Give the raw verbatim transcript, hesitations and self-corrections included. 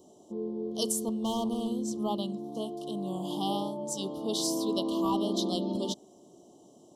It's the mayonnaise running thick in your hands. You push through the cabbage like push